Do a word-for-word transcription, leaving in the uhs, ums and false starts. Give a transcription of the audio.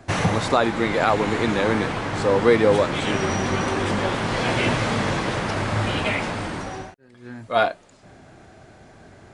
I'm gonna slightly bring it out when we're in there, innit? So Radio One. Right.